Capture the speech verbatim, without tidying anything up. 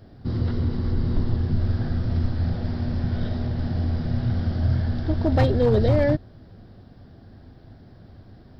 Don't go biting over there.